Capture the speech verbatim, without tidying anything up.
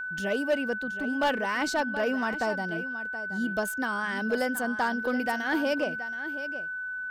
Driver ಇವತ್ತು ತುಂಬಾ rash ಆಗಿ ಡ್ರೈವ್ ಮಾಡ್ತಾ ಇದ್ದಾನೆ. ಈ ಬಸ್ನ ಆಂಬ್ಯುಲೆನ್ಸ್ ಅಂತ ಅನ್ಕೊಂಡಿದಾನಾ ಹೇಗೆ?